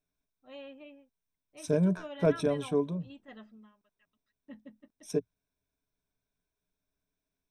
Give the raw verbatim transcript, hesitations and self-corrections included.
E, he- neyse, Senin çok kaç öğrenen ben yanlış oldum. oldu? İyi tarafından bakalım.